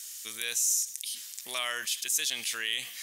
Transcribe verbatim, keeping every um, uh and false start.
this large decision tree